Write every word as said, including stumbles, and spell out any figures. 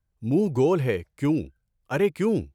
منہ گول ہے کیوں؟ ارے کیوں؟